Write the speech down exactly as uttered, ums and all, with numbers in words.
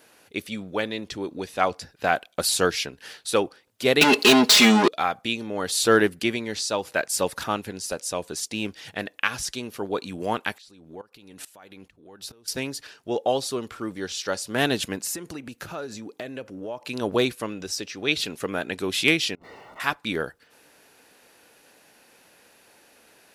if you went into it without that assertion. So getting into uh, being more assertive, giving yourself that self-confidence, that self-esteem, and asking for what you want, actually working and fighting towards those things will also improve your stress management, simply because you end up walking away from the situation, from that negotiation, happier.